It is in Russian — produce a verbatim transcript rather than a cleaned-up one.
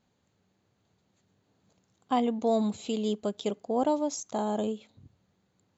альбом филиппа киркорова старый